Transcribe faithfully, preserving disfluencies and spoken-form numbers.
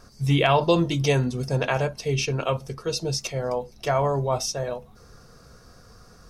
The album begins with an adaptation of the Christmas carol "Gower Wassail".